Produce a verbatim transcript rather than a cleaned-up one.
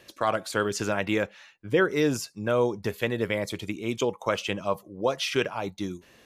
product, services, an idea, there is no definitive answer to the age-old question of what should I do?